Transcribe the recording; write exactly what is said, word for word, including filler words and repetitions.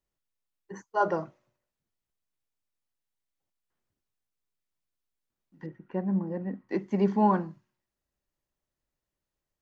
الصدى. بتتكلم من غير التليفون.